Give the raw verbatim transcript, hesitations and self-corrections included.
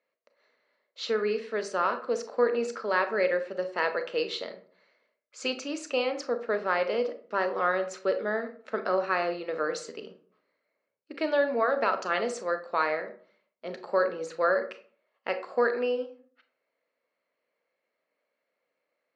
Sharif Razak was Courtney's collaborator for the fabrication. C T scans were provided by Lawrence Whitmer from Ohio University. You can learn more about Dinosaur Choir and Courtney's work at Courtney